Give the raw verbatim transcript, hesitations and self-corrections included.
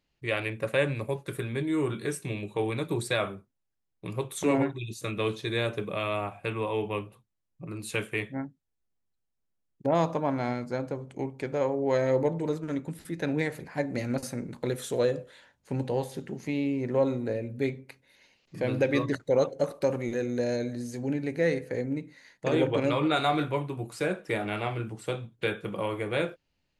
يعني انت فاهم، نحط في المنيو الاسم ومكوناته وسعره، ونحط صورة برضه مم. للسندوتش، دي هتبقى حلوة أوي برضه. ولا انت شايف ايه؟ مم. لا طبعا زي ما انت بتقول كده، وبرضه لازم أن يكون في تنويع في الحجم، يعني مثلا نخلي في صغير، في متوسط، وفي اللي هو ال- البيج. فاهم؟ ده بيدي بالظبط. اختيارات اكتر لل- للزبون اللي جاي، فاهمني؟ تاني طيب برضه واحنا نقدر. قلنا هنعمل برضه بوكسات، يعني هنعمل بوكسات تبقى وجبات،